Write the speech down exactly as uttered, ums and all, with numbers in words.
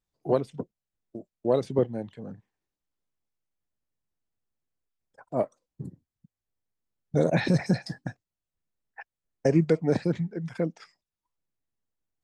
ولا سوبر ولا سوبرمان كمان. اه. قريب باتمان ابن خالته.